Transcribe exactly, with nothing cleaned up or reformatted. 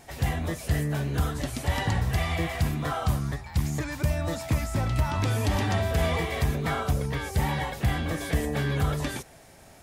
Esta noche celebremos. Celebremos que se acabó.